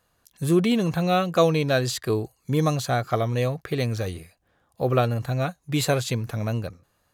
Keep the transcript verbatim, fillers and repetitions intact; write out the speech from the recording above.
जुदि नोंथाङा गावनि नालिसखौ मिमांसा खालामनायाव फेलें जायो, अब्ला नोंथाङा बिसारसिम थांनांगोन।